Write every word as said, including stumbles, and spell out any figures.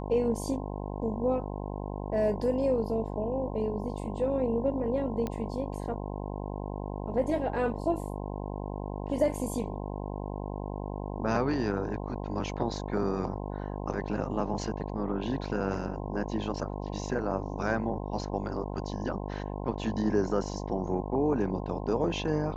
et aussi pouvoir euh, donner aux enfants et aux étudiants une nouvelle manière d'étudier qui sera, on va dire, un prof plus accessible. Bah oui, euh, écoute, moi je pense que avec la- l'avancée technologique, la- l'intelligence artificielle a vraiment transformé notre quotidien. Comme tu dis, les assistants vocaux, les moteurs de recherche,